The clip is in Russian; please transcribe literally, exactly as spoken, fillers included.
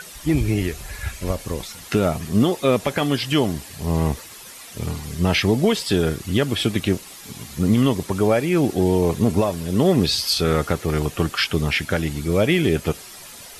иные вопросы. Да, ну, пока мы ждем нашего гостя, я бы все-таки немного поговорил о, ну, главная новость, о которой вот только что наши коллеги говорили, это